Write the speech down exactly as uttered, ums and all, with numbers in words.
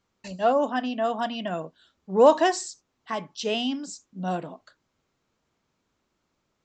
No, honey, no, honey, no. Rawkus had James Murdoch.